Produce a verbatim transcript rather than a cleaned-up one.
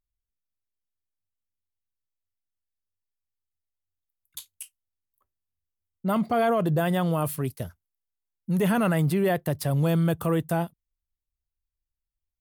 Na mpaghara ọdịda anyanwụ Afrịka, ndị ha na Naịjirịa kacha nwee mmekọrịta